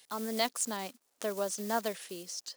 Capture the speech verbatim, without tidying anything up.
On the next night there was another feast,